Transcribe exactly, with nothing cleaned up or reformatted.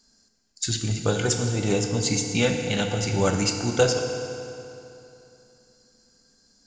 Sus principales responsabilidades consistían en apaciguar disputas